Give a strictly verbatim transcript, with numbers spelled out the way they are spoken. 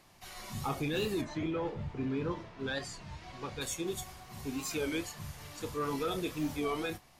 A finales del siglo primero las vacaciones judiciales se prolongaron definitivamente.